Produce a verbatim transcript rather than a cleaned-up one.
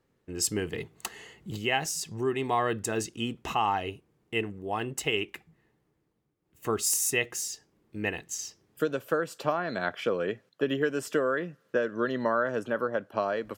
in this movie. Yes, Rooney Mara does eat pie in one take for six minutes. For the first time, actually. Did you hear the story that Rooney Mara has never had pie before?